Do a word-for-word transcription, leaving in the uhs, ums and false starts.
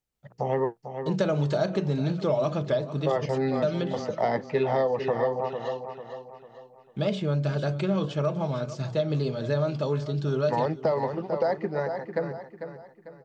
صاحبه. انت لو متاكد ان انتوا العلاقه بتاعتكم دي خلاص عشان هتكمل، اكلها واشربها. ماشي، وانت هتاكلها وتشربها، ما هت- هتعمل ايه؟ ما زي ما انت قلت انتوا ما دلوقتي. هو انت المفروض متاكد انك هتكمل.